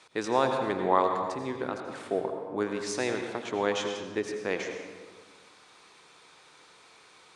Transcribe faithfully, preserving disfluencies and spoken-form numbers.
His life, meanwhile, continued as before, with the same infatuations and dissipation.